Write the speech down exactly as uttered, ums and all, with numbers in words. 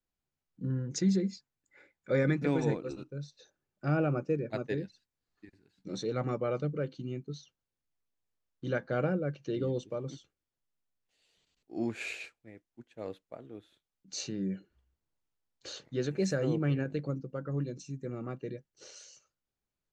Mm, sí, seis. Obviamente, pues hay No, l- cositas. Ah, la materia, materias. materias. Sí, esas. No sé, la más barata por ahí quinientos. Y la cara, la que te digo, dos quinientos. palos. Ush, me pucha dos palos. Sí. Y eso que es ahí, Resto, imagínate güey. cuánto paga Julián si tiene una materia.